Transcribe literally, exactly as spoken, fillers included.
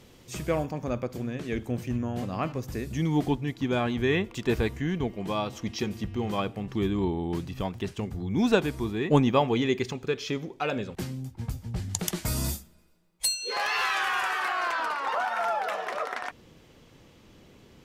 Super longtemps qu'on n'a pas tourné, il y a eu le confinement, on n'a rien posté. Du nouveau contenu qui va arriver, petite F A Q, donc on va switcher un petit peu, on va répondre tous les deux aux différentes questions que vous nous avez posées. On y va, envoyer les questions peut-être chez vous à la maison.